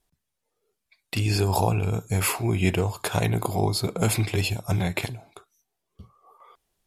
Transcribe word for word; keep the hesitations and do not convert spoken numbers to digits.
Diese Rolle erfuhr jedoch keine große öffentliche Anerkennung.